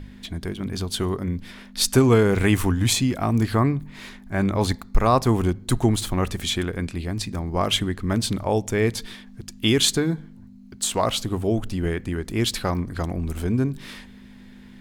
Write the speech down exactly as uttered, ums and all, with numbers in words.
Is dat zo een stille revolutie aan de gang. En als ik praat over de toekomst van artificiële intelligentie, dan waarschuw ik mensen altijd het eerste, het zwaarste gevolg die wij, die we het eerst gaan, gaan ondervinden,